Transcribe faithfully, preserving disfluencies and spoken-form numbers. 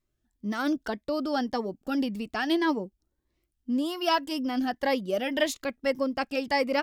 ನಾನ್ ಕಟ್ಟೋದು ಅಂತ ಒಪ್ಕೊಂಡಿದ್ವಿ ತಾನೇ ನಾವು! ನೀವ್ಯಾಕೀಗ ನನ್ಹತ್ರ ಎರಡ್ರಷ್ಟ್ ಕಟ್ಬೇಕು ಅಂತ ಕೇಳ್ತಾ ಇದೀರ?!